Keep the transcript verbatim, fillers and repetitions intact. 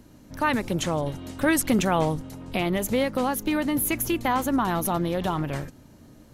climate control, cruise control, and this vehicle has fewer than sixty thousand miles on the odometer.